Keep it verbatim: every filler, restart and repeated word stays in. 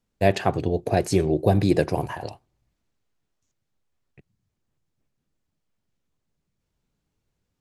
应该差不多快进入关闭的状态了。